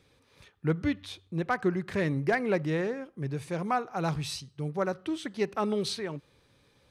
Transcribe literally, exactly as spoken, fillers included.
Le but n'est pas que l'Ukraine gagne la guerre, mais de faire mal à la Russie. Donc voilà tout ce qui est annoncé en